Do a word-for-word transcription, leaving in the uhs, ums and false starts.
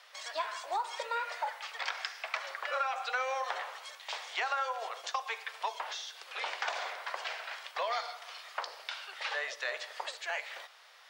Yeah, what's the matter? Good afternoon. Yellow topic books, please. Laura, today's date. Mister Drake.